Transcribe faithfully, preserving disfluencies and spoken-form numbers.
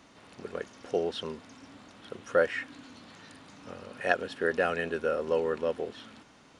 would like pull some some fresh uh, atmosphere down into the lower levels.